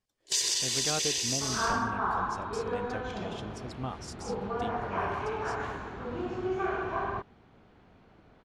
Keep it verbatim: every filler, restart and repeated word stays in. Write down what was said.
They regarded many dominant concepts and interpretations as masks of deeper realities.